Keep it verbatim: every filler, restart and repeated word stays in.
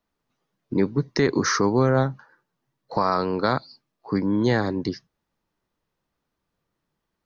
Nigute ushobora kwanga kunyandika